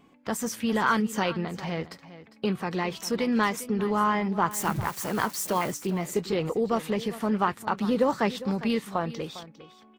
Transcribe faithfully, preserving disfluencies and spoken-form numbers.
dass es viele Anzeigen enthält. Im Vergleich zu den meisten dualen WhatsApp-Apps im App Store ist die Messaging-Oberfläche von WhatsApp jedoch recht mobilfreundlich.